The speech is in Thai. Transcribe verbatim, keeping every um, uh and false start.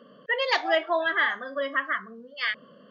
ก็นี่แหละกูเลยโทรมาหามึงกูเลยทักหามึงนี่ไง